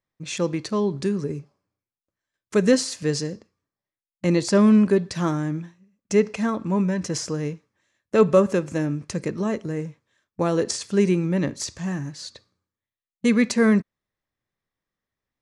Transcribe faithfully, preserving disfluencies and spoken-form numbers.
shall be told duly. For this visit, in its own good time, did count momentously, though both of them took it lightly, while its fleeting minutes passed. He returned